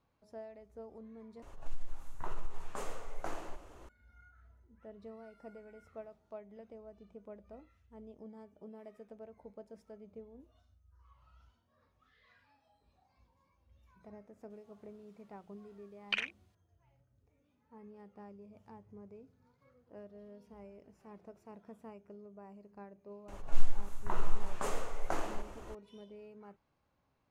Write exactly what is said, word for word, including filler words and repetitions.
पावसाळ्याचं ऊन म्हणजे तर जेव्हा एखाद्या वेळेस कडक पडलं तेव्हा तिथे पडतं आणि उन्हा उन्हाळ्याचं तर बरं खूपच असतं तिथे ऊन. तर आता सगळे कपडे मी इथे टाकून दिलेले आहे आणि आता आली आहे आतमध्ये. तर साय सार्थक सारखा सायकल बाहेर काढतो आतमध्ये पोर्चमध्ये. मात